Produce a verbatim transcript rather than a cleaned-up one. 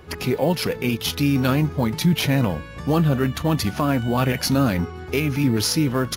K Ultra H D nine point two channel, one hundred twenty-five watt by nine, A V receiver